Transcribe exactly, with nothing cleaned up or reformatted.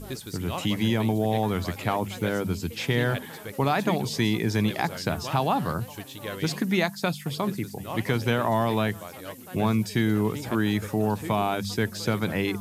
There's a T V on the wall, there's a couch there, there's a chair. What I don't see is any excess. However, this could be excess for some people because there are like one, two, three, four, five, six, seven, eight,